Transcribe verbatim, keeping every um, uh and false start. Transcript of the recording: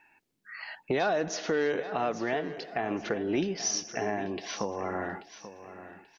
Yeah, it's for uh, rent and for lease and for